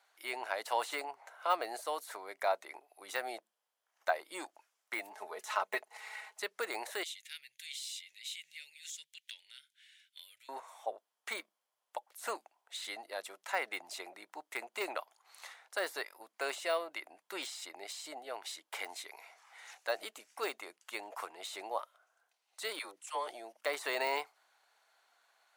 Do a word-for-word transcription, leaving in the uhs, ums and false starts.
婴孩出生，他们所处的家庭为什么带有贫富的差别？这不能说是他们对神的信仰有所不同啊。哦，如虎皮博取，神也就太人性而不平等了。再说有多少人对神的信仰是虔诚的，但一直过着艰困的生活，这又怎样解释呢？